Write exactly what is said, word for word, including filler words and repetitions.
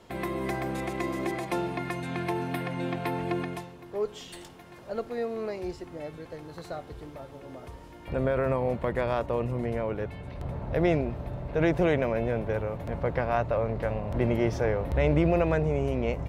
Coach, ano po yung naiisip niya every time nasasapit yung bagong umaga? Na meron akong pagkakataon huminga ulit. I mean, tuloy-tuloy naman yun, pero may pagkakataon kang binigay sa'yo na hindi mo naman hinihingi,